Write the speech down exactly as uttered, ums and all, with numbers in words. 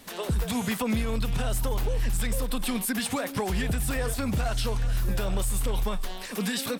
Du wie von mir und dem Pastor singst Autotune ziemlich wack, Bro. Hielt zuerst für den Patchrock und dann machst du's nochmal. Und ich frag